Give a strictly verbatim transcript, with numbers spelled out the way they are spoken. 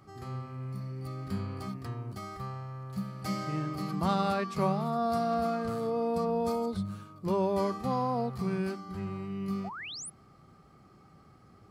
In my trials, Lord, walk with me.